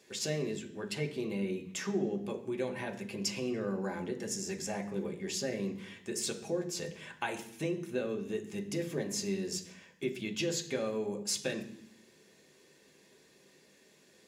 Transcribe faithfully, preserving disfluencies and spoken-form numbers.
we're saying is we're taking a tool, but we don't have the container around it. This is exactly what you're saying, that supports it. I think, though, that the difference is if you just go spend